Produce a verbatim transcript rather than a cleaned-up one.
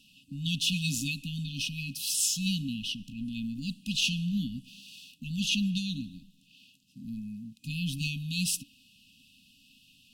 но через это он решает все наши проблемы. Вот почему он очень дорого. Каждое место